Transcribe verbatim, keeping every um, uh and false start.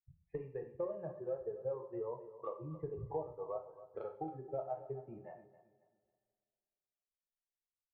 Se inventó en la ciudad de Bell-Ville, provincia de Córdoba, República Argentina.